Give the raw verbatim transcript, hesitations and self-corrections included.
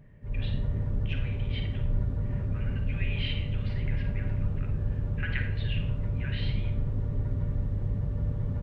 就是注意力写作。而那个注意力写作是一个什么样的方法？它讲的是说你要吸引。